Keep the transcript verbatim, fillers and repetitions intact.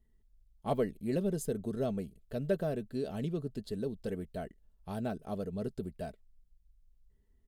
அவள் இளவரசர் குர்ராமை கந்தகாருக்கு அணிவகுத்துச் செல்ல உத்தரவிட்டாள், ஆனால் அவர் மறுத்துவிட்டார்.